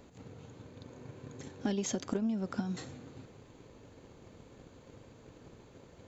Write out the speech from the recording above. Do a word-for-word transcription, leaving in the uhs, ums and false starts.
алиса открой мне вэ ка